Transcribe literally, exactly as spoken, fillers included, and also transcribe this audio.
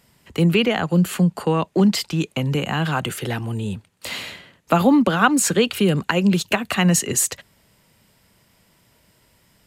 den W D R-Rundfunkchor und die N D R-Radiophilharmonie. Warum Brahms Requiem eigentlich gar keines ist,